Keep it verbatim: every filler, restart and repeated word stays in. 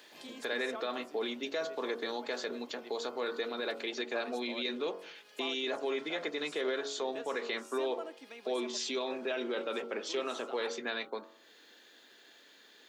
entrar en todas mis políticas porque tengo que hacer muchas cosas por el tema de la crisis que estamos viviendo, y las políticas que tienen que ver son, por ejemplo, cohesión de la libertad de expresión, no se puede decir nada en contra